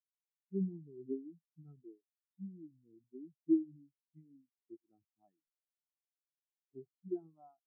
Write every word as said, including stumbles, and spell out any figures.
雲の様子など周囲の状況に注意してください。こちらは